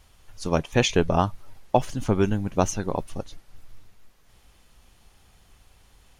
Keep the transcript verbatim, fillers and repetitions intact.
Soweit feststellbar, oft in Verbindung mit Wasser geopfert.